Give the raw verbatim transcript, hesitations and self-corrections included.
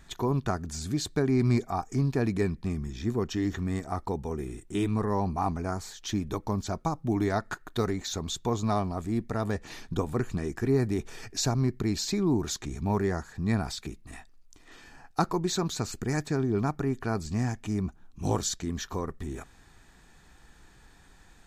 kontakt s vyspelými a inteligentnými živočíchmi, ako boli imro, mamľas či dokonca papuliak, ktorých som spoznal na výprave do Vrchnej Kriedy, sa mi pri silúrskych moriach nenaskytne. Ako by som sa spriatelil napríklad s nejakým morským škorpiom.